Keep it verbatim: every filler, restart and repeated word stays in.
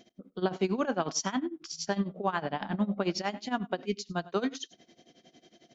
La figura del sant s'enquadra en un paisatge amb petits matolls.